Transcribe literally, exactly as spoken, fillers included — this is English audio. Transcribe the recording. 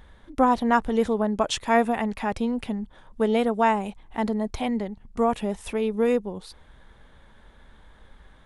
brighten up a little when Botchkova and Kartinkin were led away and an attendant brought her three roubles.